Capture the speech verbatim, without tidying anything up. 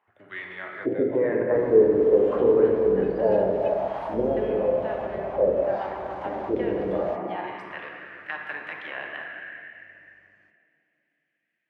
Järjestely teatterin tekijöille.